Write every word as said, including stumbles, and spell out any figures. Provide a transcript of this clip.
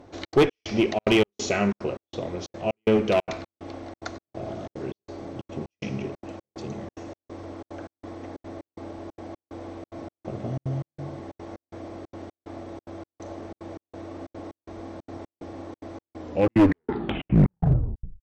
Twitch, the audio sound clip. So on this audio dot, uh, you can change it. It's in here. Audio.